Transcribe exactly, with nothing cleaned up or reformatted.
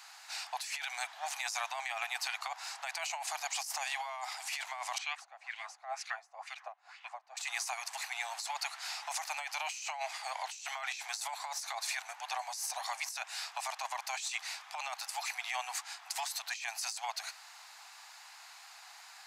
Od firm głównie z Radomia, ale nie tylko. Najtańszą ofertę przedstawiła firma warszawska, firma Skanska. Jest to oferta o wartości niecałych dwóch milionów złotych. Ofertę najdroższą otrzymaliśmy z Wąchocka od firmy Budromost Strachowice. Oferta o wartości ponad dwóch milionów dwustu tysięcy złotych.